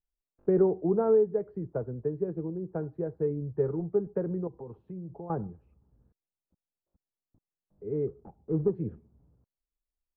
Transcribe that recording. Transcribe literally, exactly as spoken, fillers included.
Pero una vez ya exista sentencia de segunda instancia, se interrumpe el término por cinco años. Eh, es decir,